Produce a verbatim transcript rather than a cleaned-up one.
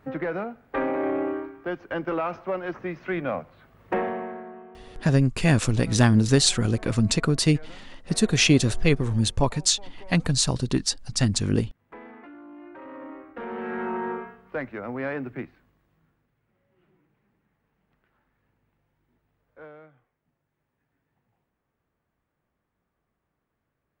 together. That's, and the last one is these three notes. Having carefully examined this relic of antiquity, he took a sheet of paper from his pockets and consulted it attentively. Thank you, and we are in the piece. Uh,